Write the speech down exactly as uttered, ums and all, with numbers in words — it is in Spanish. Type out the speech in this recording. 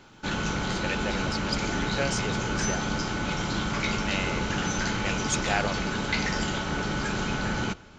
gerente de relaciones públicas, y después ya me, me buscaron